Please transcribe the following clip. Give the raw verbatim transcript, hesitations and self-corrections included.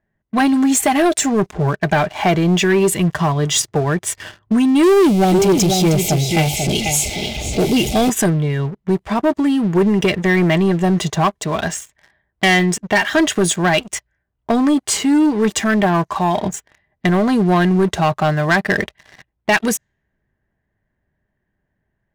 When we set out to report about head injuries in college sports, we knew we wanted to hear from athletes, but we also knew we probably wouldn't get very many of them to talk to us. And that hunch was right. Only two returned our calls, and only one would talk on the record. That was